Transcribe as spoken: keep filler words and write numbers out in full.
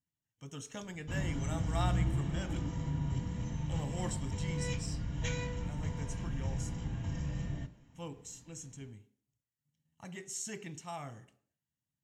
But there's coming a day when I'm riding from heaven on a horse with Jesus. And I think that's pretty awesome. Folks, listen to me. I get sick and tired